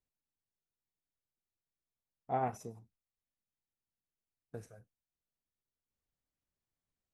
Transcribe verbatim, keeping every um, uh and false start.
Ah, sí, exacto.